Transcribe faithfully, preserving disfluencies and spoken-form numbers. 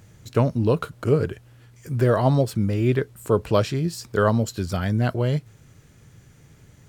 don't look good. They're almost made for plushies. They're almost designed that way.